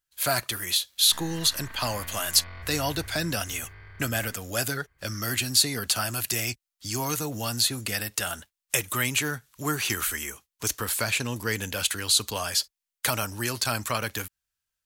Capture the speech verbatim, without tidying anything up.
Factories, schools, and power plants, they all depend on you. No matter the weather, emergency, or time of day, you're the ones who get it done. At Grainger, we're here for you with professional-grade industrial supplies. Count on real-time product availability.